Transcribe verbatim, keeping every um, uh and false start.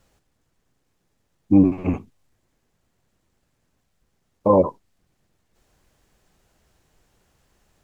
مم. اه.